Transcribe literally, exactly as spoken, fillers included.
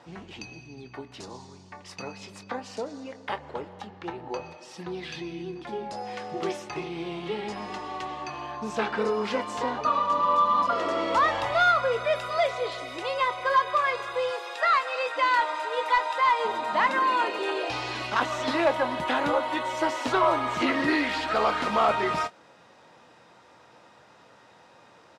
Не путевый спросит спросонья, какой теперь год. Снежинки быстрее закружатся. Он новый, ты слышишь? Звенят колокольцы и сани летят, не касаясь дороги. А следом торопится солнце и лишь лохматый.